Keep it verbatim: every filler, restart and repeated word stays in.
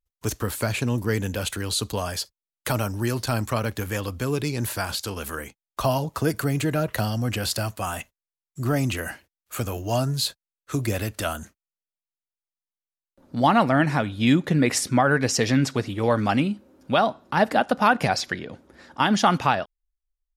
With professional-grade industrial supplies, count on real-time product availability and fast delivery. Call, click Grainger dot com, or just stop by. Grainger, for the ones who get it done. Want to learn how you can make smarter decisions with your money? Well, I've got the podcast for you. I'm Sean Pyle.